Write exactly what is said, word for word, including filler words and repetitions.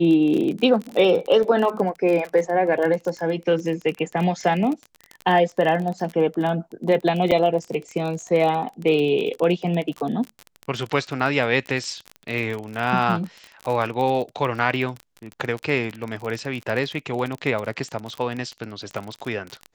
y digo, eh, es bueno como que empezar a agarrar estos hábitos desde que estamos sanos, a esperarnos a que de, plan, de plano ya la restricción sea de origen médico, ¿no? Por supuesto, una diabetes, eh, una uh-huh. o algo coronario. Creo que lo mejor es evitar eso y qué bueno que ahora que estamos jóvenes pues nos estamos cuidando.